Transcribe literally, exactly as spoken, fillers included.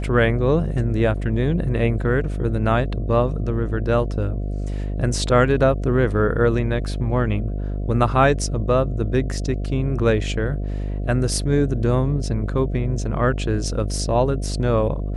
to Wrangell in the afternoon and anchored for the night above the river delta, and started up the river early next morning, when the heights above the Big Stickeen Glacier and the smooth domes and copings and arches of solid snow